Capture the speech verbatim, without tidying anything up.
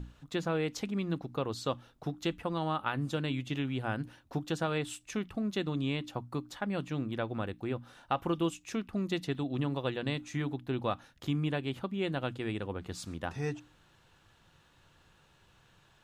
국제사회의 책임 있는 국가로서 국제 평화와 안전의 유지를 위한 국제사회 수출 통제 논의에 적극 참여 중이라고 말했고요. 앞으로도 수출 통제 제도 운영과 관련해 주요국들과 긴밀하게 협의해 나갈 계획이라고 밝혔습니다. 대...